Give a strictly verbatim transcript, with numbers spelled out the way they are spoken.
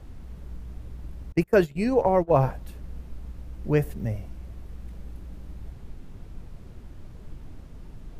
Because you are what? With me.